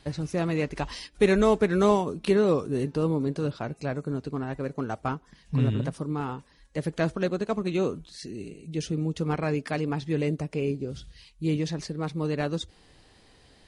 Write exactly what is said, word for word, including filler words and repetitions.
sociedad mediática. Pero no, pero no, quiero en todo momento dejar claro que no tengo nada que ver con la P A, con uh-huh. la plataforma de afectados por la hipoteca, porque yo, yo soy mucho más radical y más violenta que ellos. Y ellos, al ser más moderados,